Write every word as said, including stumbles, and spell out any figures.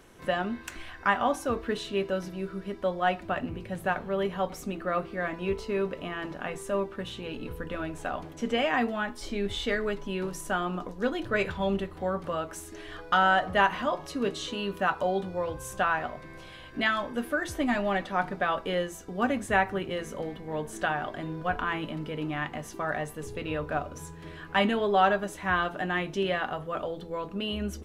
them. I also appreciate those of you who hit the like button because that really helps me grow here on YouTube, and I so appreciate you for doing so. Today I want to share with you some really great home decor books uh, that help to achieve that old world style. Now, the first thing I want to talk about is what exactly is old world style and what I am getting at as far as this video goes. I know a lot of us have an idea of what old world means.